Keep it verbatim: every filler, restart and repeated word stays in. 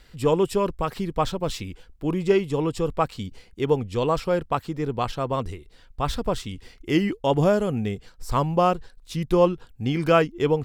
জলচর পাখির পাশাপাশি পরিযায়ী জলচর পাখি এবং জলাশয়ের পাখিদের বাসা বাঁধে। পাশাপাশি এই অভয়ারণ্যে সাম্বার, চিতল, নীলগাই এবং